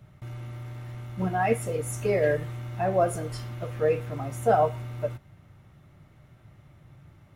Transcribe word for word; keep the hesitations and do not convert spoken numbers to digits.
When I say scared, I wasn't afraid for myself, but